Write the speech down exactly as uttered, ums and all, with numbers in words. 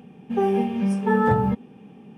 It's not